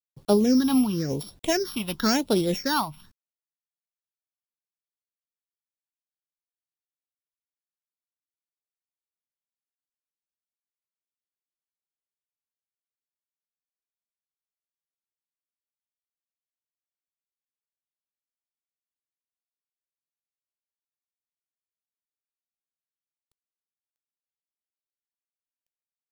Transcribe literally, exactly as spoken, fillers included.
Aluminum wheels. Come see the car for yourself.